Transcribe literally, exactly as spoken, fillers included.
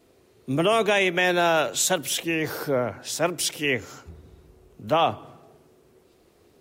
Mnoga imena srpskih, srpskih, da,